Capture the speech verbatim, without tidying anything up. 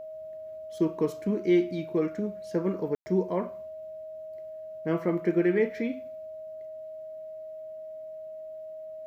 So cos two a equal to seven over two r. Now from trigonometry,